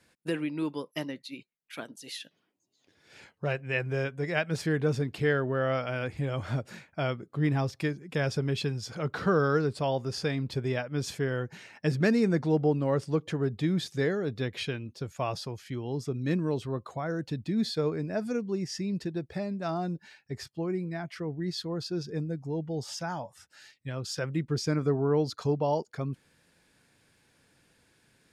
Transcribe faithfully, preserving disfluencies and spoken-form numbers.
the renewable energy transition. Right, and the, the atmosphere doesn't care where uh, you know uh, greenhouse gas emissions occur. It's all the same to the atmosphere. As many in the global north look to reduce their addiction to fossil fuels, the minerals required to do so inevitably seem to depend on exploiting natural resources in the global south. You know, seventy percent of the world's cobalt comes